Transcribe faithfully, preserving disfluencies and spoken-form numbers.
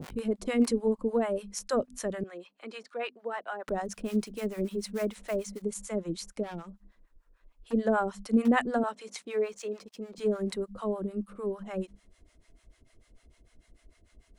who had turned to walk away, stopped suddenly, and his great white eyebrows came together in his red face with a savage scowl. He laughed, and in that laugh his fury seemed to congeal into a cold and cruel hate.